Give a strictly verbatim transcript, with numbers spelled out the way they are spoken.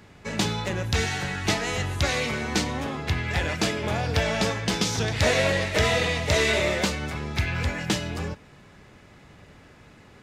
And I think anything, and I think my love say hey.